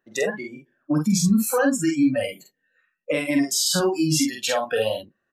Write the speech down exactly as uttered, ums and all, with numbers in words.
identity with these new friends that you made. And it's so easy to jump in